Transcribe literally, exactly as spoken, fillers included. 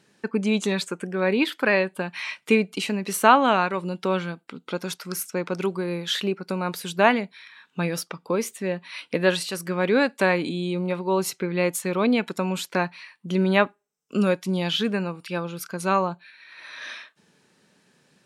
Так удивительно, что ты говоришь про это. Ты ведь еще написала ровно тоже про то, что вы с твоей подругой шли, потом и обсуждали мое спокойствие. Я даже сейчас говорю это, и у меня в голосе появляется ирония, потому что для меня, ну, это неожиданно, вот я уже сказала,